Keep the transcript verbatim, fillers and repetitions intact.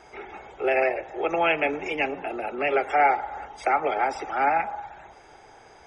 และว่าน้อยมันอีหยังอันนั้นในราคาสามร้อยห้าสิบห้า